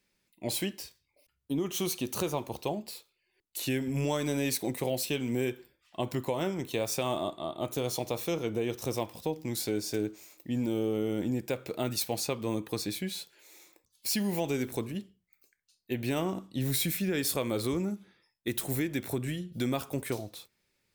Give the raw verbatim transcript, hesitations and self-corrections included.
Ensuite, une autre chose qui est très importante, qui est moins une analyse concurrentielle, mais un peu quand même, qui est assez un, un, intéressante à faire, et d'ailleurs très importante, nous c'est, c'est une, euh, une étape indispensable dans notre processus. Si vous vendez des produits, eh bien, il vous suffit d'aller sur Amazon et trouver des produits de marques concurrentes.